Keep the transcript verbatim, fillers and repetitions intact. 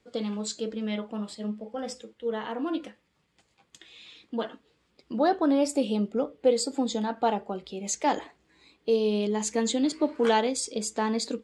tenemos que primero conocer un poco la estructura armónica. Bueno, voy a poner este ejemplo, pero esto funciona para cualquier escala. Eh, las canciones populares están estructuradas